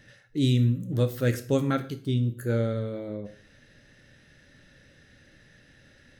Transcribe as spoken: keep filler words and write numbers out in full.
И в Explore Marketing